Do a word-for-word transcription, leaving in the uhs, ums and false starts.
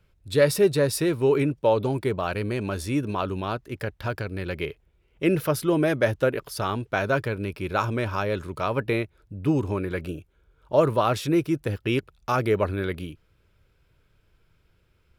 جیسے جیسے وہ ان پودوں کے بارے میں مزید معلومات اکٹھا کرنے لگے، ان فصلوں میں بہتر اقسام پیدا کرنے کی راہ میں حائل رکاوٹیں دور ہونے لگیں اور وارشنے کی تحقیق آگے بڑھنے لگی۔